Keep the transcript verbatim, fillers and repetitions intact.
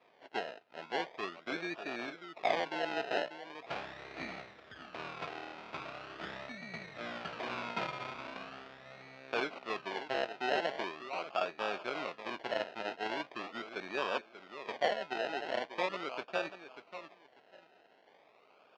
On both the B B C's Caribbean Report. It's the report citation of international aid to Eastern Europe. The Caribbean is informing with the tenth